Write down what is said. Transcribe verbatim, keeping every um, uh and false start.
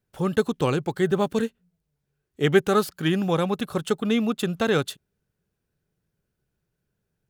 ଫୋନ୍‌ଟାକୁ ତଳେ ପକେଇଦେବା ପରେ, ଏବେ ତା'ର ସ୍କ୍ରିନ୍ ମରାମତି ଖର୍ଚ୍ଚକୁ ନେଇ ମୁଁ ଚିନ୍ତାରେ ଅଛି।